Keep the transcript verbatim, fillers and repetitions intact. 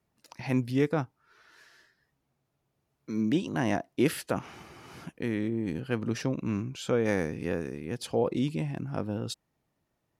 han virker, mener jeg, efter øh, revolutionen, så jeg, jeg, jeg tror ikke, han har været